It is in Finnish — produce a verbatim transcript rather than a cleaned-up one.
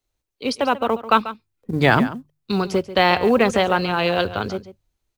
ystäväporukka. Yeah. Mutta sitten Uuden-Seelannin ajoilta on sitten